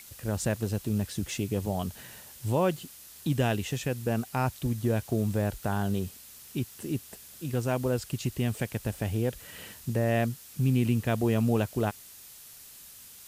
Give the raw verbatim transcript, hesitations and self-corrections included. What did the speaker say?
a szervezetünknek szüksége van. Vagy ideális esetben át tudja konvertálni. Itt, itt igazából ez kicsit ilyen fekete-fehér, de minél inkább olyan molekulák